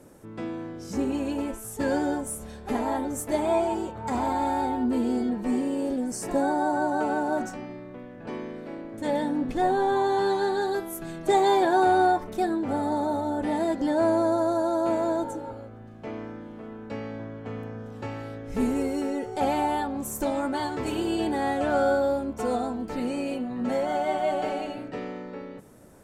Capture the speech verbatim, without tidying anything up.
Jesus är hos dig, är min vilostad. Den plats där jag kan vara glad. Hur en stormen viner runt omkring mig,